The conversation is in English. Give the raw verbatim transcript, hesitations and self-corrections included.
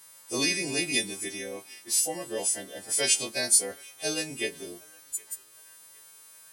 The leading lady in the video is former girlfriend and professional dancer Helen Gedlu.